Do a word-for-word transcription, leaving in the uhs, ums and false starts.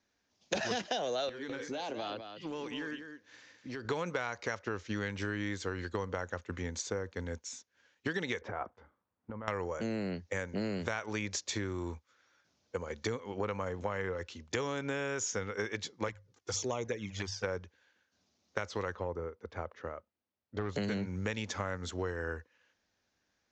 Well, gonna, what's that about? Well, you're, you're you're going back after a few injuries, or you're going back after being sick, and it's you're going to get tapped no matter what. Mm, and mm. that leads to, am I doing, what am I, why do I keep doing this? And it's it, like the slide that you just said, that's what I call the, the tap trap. There was mm-hmm. been many times where